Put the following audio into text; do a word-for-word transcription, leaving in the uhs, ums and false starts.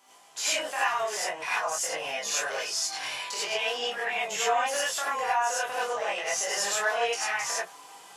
two thousand Palestinians released. Today, Ibrahim joins us from Gaza for the latest as Israeli attacks have